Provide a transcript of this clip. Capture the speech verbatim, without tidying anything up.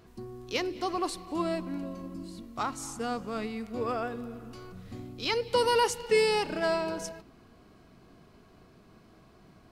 Y en todos los pueblos pasaba igual, y en todas las tierras